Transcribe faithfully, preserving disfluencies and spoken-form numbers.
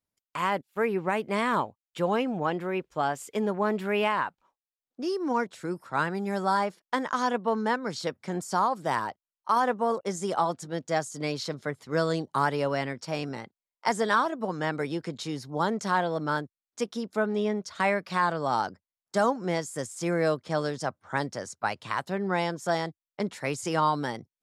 ad-free right now. Join Wondery Plus in the Wondery app. Need more true crime in your life? An Audible membership can solve that. Audible is the ultimate destination for thrilling audio entertainment. As an Audible member, you could choose one title a month to keep from the entire catalog. Don't miss The Serial Killer's Apprentice by Katherine Ramsland and Tracy Ullman.